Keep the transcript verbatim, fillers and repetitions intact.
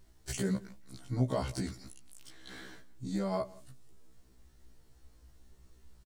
nukahti. Ja